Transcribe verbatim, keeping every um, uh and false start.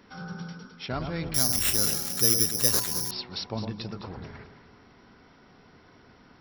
Champaign County Sheriff David Deskins responded to the call.